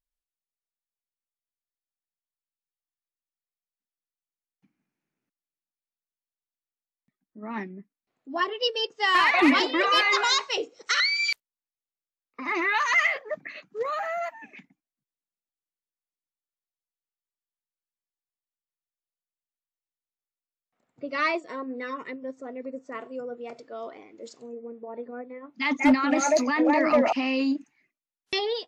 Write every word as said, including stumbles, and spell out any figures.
Run. Why did he make the... Run, why did he make the mouth face? Ah! Run! Run! Okay, guys, um, now I'm the Slender because sadly Olivia had to go and there's only one bodyguard now. That's, That's not, not a Slender, Slender, okay? Hey,